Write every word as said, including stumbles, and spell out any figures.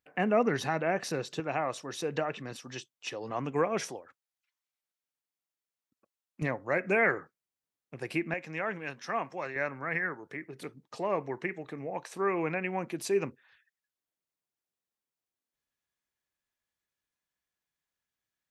and others had access to the house where said documents were just chilling on the garage floor. You know, right there. If they keep making the argument of Trump, well, you had them right here where people, it's a club where people can walk through and anyone can see them.